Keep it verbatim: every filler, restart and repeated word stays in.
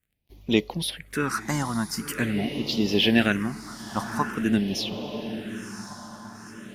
Les constructeurs aéronautiques allemands utilisaient généralement leur propre dénomination.